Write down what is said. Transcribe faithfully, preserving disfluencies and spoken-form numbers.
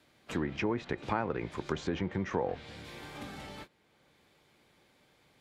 to read joystick piloting for precision control.